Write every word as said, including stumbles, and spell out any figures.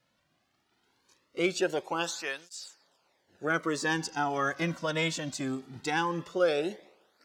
Each of the questions represents our inclination to downplay